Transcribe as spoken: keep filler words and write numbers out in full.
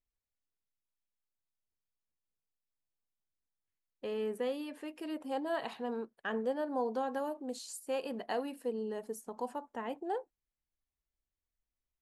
إيه زي فكرة هنا احنا م- عندنا الموضوع دوت مش سائد قوي في ال- في الثقافة بتاعتنا.